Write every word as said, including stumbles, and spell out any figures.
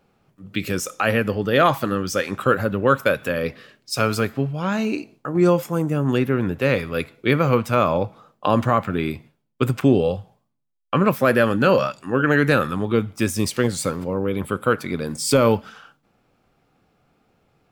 because I had the whole day off and I was like, and Kurt had to work that day. So I was like, well, why are we all flying down later in the day? Like, we have a hotel on property with a pool. I'm going to fly down with Noah and we're going to go down. Then we'll go to Disney Springs or something while we're waiting for Kurt to get in. So